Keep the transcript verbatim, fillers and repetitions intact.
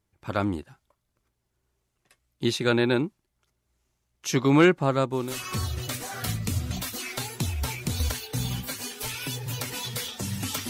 바랍니다. 이 시간에는 죽음을 바라보는